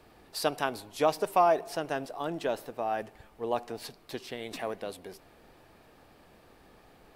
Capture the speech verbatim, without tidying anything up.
Sometimes justified, sometimes unjustified reluctance to change how it does business.